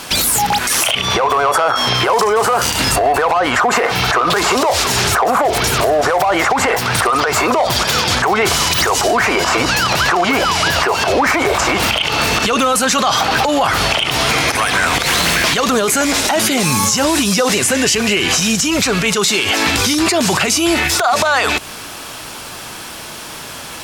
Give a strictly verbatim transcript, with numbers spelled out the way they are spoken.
幺洞幺三，幺洞幺三，目标靶已出现，准备行动。重复，目标靶已出现，准备行动。注意，这不是演习。注意，这不是演习。幺洞幺三收到 ，over。幺洞幺三 F M 幺零幺点三的生日已经准备就绪，迎战不开心，打败。